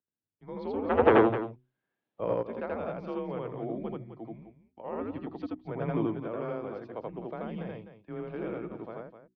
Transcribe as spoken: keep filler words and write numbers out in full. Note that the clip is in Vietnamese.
Con số khá thường. Ờ, chắc chắn là anh Sơn và đội ngũ mình cũng bỏ rất nhiều công sức và năng lượng để tạo ra loại sản phẩm đột phá như này. Theo em thấy là rất đột phá.